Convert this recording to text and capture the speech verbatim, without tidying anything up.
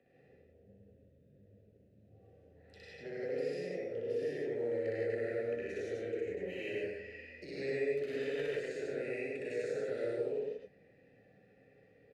Me parece, me parece como una carrera interesante de tecnología y me, me parece también que has trabajado